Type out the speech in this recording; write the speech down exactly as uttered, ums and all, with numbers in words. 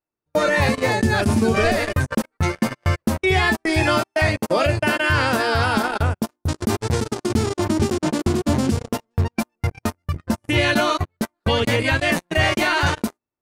por ella en las nubes y a ti no te importa nada. Cielo, joyería de estrellas,